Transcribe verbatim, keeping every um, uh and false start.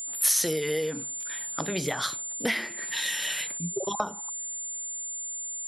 C'est un peu bizarre.